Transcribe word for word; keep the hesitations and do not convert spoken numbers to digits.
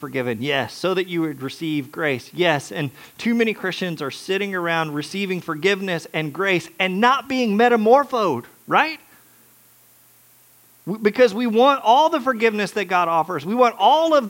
forgiven, yes. So that you would receive grace, yes. And too many Christians are sitting around receiving forgiveness and grace and not being metamorphosed, right? Because we want all the forgiveness that God offers. We want all of